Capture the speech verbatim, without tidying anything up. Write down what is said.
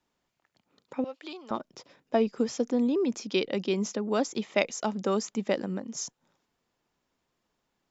Probably not, but we could certainly mitigate against the worst effects of those developments.